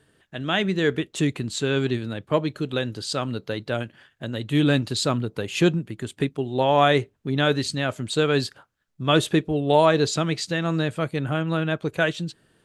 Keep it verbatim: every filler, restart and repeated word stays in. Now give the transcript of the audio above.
And maybe they're a bit too conservative, and they probably could lend to some that they don't, and they do lend to some that they shouldn't, because people lie. We know this now from surveys. Most people lie to some extent on their fucking home loan applications.